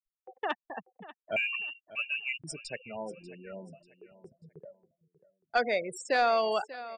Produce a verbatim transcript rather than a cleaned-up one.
uh, use of technology in your own life. Okay, so, so